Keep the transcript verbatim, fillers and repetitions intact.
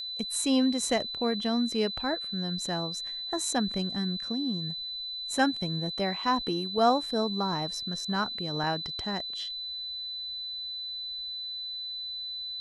It seemed to set poor Jonesy apart from themselves as something unclean, something that their happy, well-filled lives must not be allowed to touch.